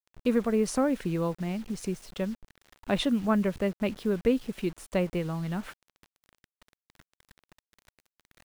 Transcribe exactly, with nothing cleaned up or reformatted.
Everybody is sorry for you, old man, he says to Jim. I shouldn't wonder if they'd make you a beak if you'd stayed there long enough.